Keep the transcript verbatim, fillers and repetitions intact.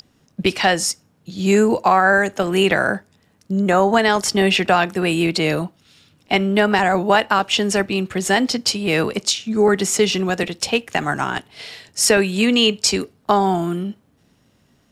because you are the leader. No one else knows your dog the way you do. And no matter what options are being presented to you, it's your decision whether to take them or not. So you need to own